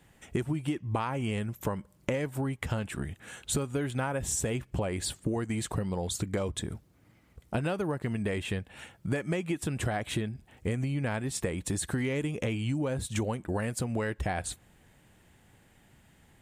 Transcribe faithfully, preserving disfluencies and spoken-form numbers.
if we get buy-in from every country so that there's not a safe place for these criminals to go to. Another recommendation that may get some traction in the United States is creating a U S joint ransomware task force.